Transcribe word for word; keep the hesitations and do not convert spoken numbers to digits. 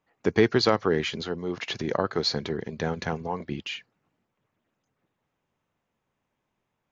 The paper's operations were moved to the Arco Center in downtown Long Beach.